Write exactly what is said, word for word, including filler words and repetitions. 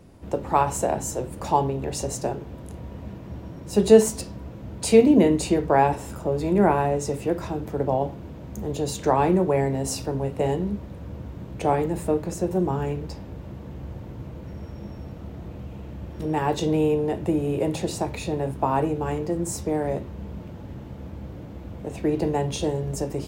the process of calming your system. So just tuning into your breath, closing your eyes if you're comfortable, and just drawing awareness from within, drawing the focus of the mind. Imagining the intersection of body, mind, and spirit, the three dimensions of the